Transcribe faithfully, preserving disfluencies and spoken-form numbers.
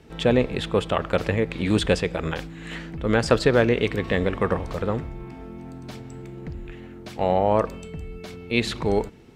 चलें इसको स्टार्ट करते हैं कि यूज़ कैसे करना है। तो मैं सबसे पहले एक रेक्टेंगल को ड्रॉ करता हूँ और इसको